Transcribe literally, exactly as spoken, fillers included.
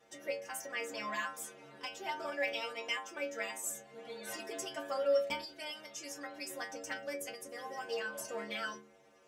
to create customized nail wraps. I actually have them on right now and they match my dress. So you can take a photo of anything, choose from a pre-selected templates, and it's available on the App Store now.